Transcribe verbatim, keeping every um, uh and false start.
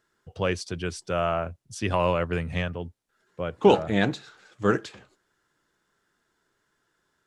place to just uh, see how everything handled. But cool. Uh, and verdict?